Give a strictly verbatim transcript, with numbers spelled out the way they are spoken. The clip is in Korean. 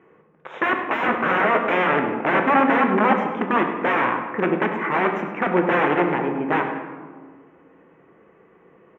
어제는 내가 누가 지키고 있다. 그러니까 잘 지켜보자 이런 말입니다.